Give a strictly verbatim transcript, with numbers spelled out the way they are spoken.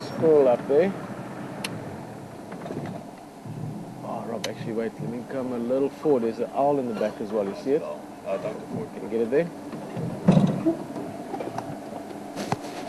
Scroll up there. Oh, Rob, actually, wait, let me come a little forward. There's an owl in the back as well. You see it? Oh, don't go forward. Can you get it there?